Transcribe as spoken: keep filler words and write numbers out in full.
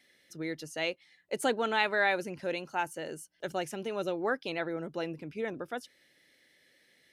It's weird to say. It's like whenever I was in coding classes, if like something wasn't working, everyone would blame the computer, and the professor